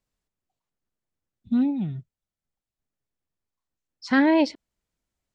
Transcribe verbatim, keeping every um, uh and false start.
อืมใช่